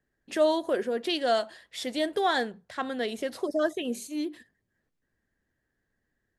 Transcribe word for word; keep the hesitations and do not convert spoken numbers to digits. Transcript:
周或者说这个时间段他们的一些促销信息。